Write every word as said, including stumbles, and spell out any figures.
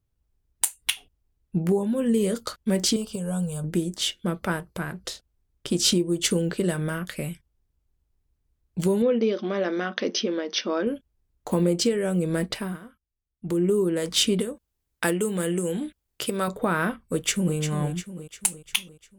Bwome olik matye ki rangi abic mapatpat kicibo cung ki lamake. Bwome olik ma lamake tye macol, kome tye rangi matar, blue lacido, alum alum ki makwar ocung i ngom.